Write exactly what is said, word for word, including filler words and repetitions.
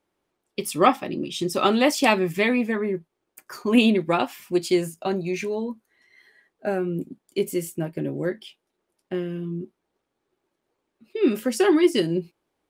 it's rough animation. So unless you have a very, very clean rough, which is unusual, um, it is not going to work. Um, hmm, for some reason,